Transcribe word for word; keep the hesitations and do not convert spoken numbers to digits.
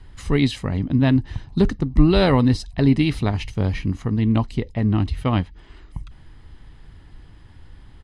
freeze frame, and then look at the blur on this L E D flashed version from the Nokia N ninety-five.